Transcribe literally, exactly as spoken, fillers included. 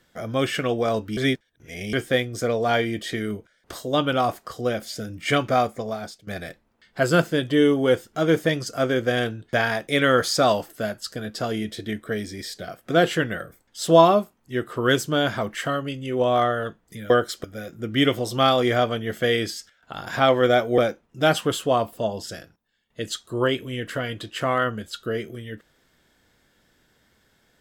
emotional well-being. These are things that allow you to plummet off cliffs and jump out the last minute. Has nothing to do with other things other than that inner self that's going to tell you to do crazy stuff. But that's your nerve. Suave, your charisma, how charming you are, you know, works, but the, the beautiful smile you have on your face, uh, however that works, that's where suave falls in. It's great when you're trying to charm. It's great when you're